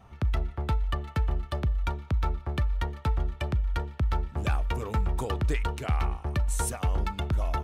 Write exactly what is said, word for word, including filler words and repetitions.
La Broncoteca Sound.